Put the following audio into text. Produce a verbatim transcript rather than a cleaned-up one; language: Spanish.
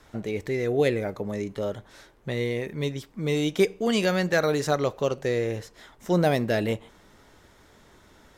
que estoy de huelga como editor. Me, me, me dediqué únicamente a realizar los cortes fundamentales.